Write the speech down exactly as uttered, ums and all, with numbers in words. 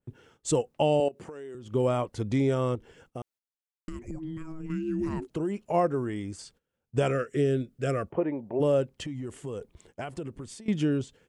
So all prayers go out to Dion. Uh, ordinarily, you have three arteries that are in that are putting blood to your foot. After the procedures,